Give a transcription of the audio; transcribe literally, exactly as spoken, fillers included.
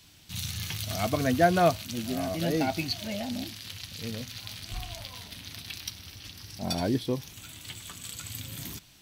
Habang nandyan, no? Medyo natin okay. Ang topping spray, ano? Ayun, oh. Ayos, oh.